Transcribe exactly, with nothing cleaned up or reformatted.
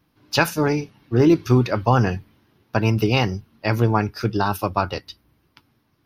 Jeffrey really pulled a Bonner, but in the end everyone could laugh about it.